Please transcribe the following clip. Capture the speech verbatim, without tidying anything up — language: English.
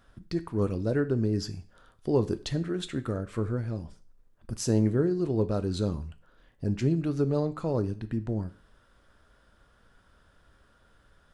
Dick wrote a letter to Maisie, full of the tenderest regard for her health, but saying very little about his own, and dreamed of the Melancolia to be born.